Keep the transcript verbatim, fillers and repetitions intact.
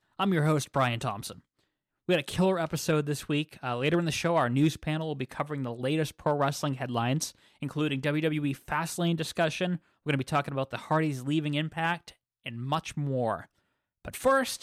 I'm your host, Brian Thompson. We had a killer episode this week. Uh, later in the show, our news panel will be covering the latest pro wrestling headlines, including W W E Fastlane discussion. We're going to be talking about the Hardys leaving Impact and much more. But first,